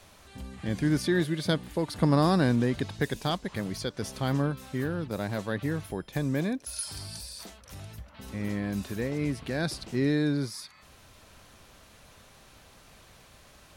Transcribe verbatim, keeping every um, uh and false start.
And through the series, we just have folks coming on, and they get to pick a topic, and we set this timer here that I have right here for ten minutes. And today's guest is